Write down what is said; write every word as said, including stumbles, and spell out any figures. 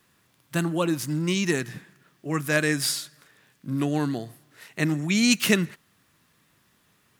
than what is needed or that is normal. And we can